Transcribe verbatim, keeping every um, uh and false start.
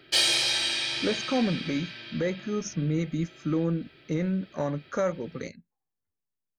Less commonly, vehicles may be flown in on a cargo plane.